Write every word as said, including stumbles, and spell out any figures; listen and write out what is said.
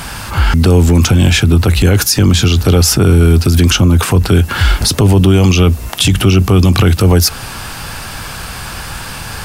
do włączenia się do takiej akcji. Myślę, że teraz te zwiększone kwoty spowodują, że ci, którzy będą projektować